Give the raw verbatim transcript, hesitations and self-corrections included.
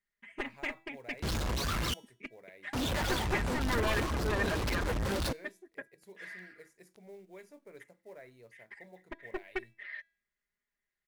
Ajá, por ahí. Como que por ahí. Pero es, es, es, un, es, un, es, es como un hueso, pero está por ahí, o sea, como que por ahí.